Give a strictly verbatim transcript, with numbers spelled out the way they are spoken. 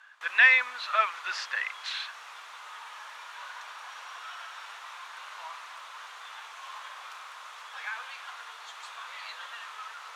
The names of the states.